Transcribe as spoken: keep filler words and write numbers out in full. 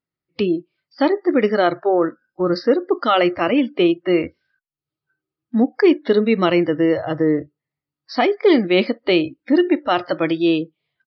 சரித்து விடுகிறார் போல் ஒரு செருப்பு காலை தரையில் தேய்த்து முக்கை திரும்பி மறைந்தது. அது சைக்கிளின் வேகத்தை திரும்பி பார்த்தபடியே